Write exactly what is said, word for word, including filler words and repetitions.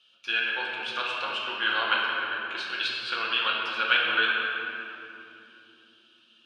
Teie enne kohtumist Asutamisklubi ühe ametnikuga, kes tunnistas sõnul viimati seda mängu veelnud.